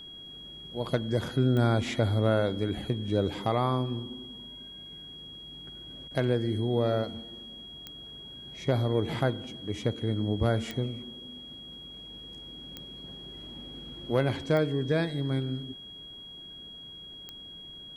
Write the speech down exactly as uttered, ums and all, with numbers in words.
وقد دخلنا شهر ذي الحجة الحرام الذي هو شهر الحج بشكل مباشر، ونحتاج دائما